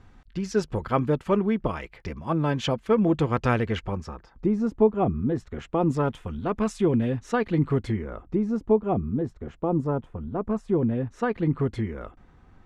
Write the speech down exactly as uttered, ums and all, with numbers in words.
Dieses Programm wird von WeBike, dem Online-Shop für Motorradteile, gesponsert. Dieses Programm ist gesponsert von La Passione Cycling Couture. Dieses Programm ist gesponsert von La Passione Cycling Couture.